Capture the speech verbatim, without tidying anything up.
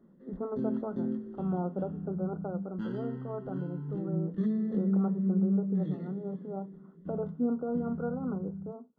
hice muchas cosas, como ser asistente de mercado para un periódico, también estuve eh, como asistente de investigación en la universidad, pero siempre había un problema, y es que